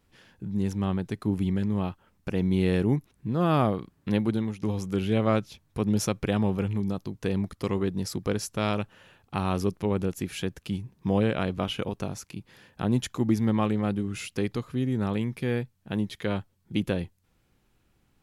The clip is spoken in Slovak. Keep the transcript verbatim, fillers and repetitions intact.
Dnes máme takú výmenu a premiéru. No a nebudem už dlho zdržiavať, poďme sa priamo vrhnúť na tú tému, ktorou je dnes Superstar a zodpovedať si všetky moje aj vaše otázky. Aničku by sme mali mať už v tejto chvíli na linke. Anička, vítaj.